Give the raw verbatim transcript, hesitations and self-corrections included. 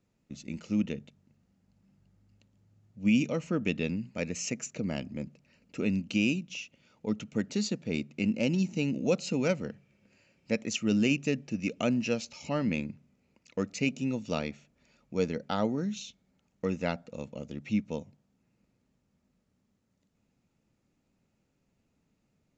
included. We are forbidden by the sixth commandment to engage or to participate in anything whatsoever that is related to the unjust harming or taking of life, whether ours or that of other people.